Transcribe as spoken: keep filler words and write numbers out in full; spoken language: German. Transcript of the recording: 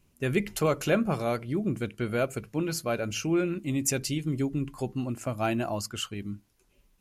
Der Viktor-Klemperer-Jugendwettbewerb wird bundesweit an Schulen, Initiativen, Jugendgruppen und Vereine ausgeschrieben.